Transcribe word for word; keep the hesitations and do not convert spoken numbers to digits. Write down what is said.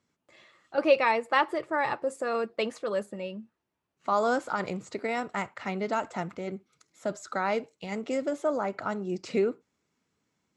Okay, guys, that's it for our episode. Thanks for listening. Follow us on Instagram at kinda dot tempted. Subscribe and give us a like on YouTube.